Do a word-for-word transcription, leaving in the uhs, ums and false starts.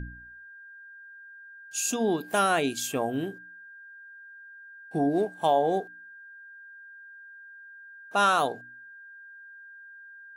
树袋熊、狐猴、豹、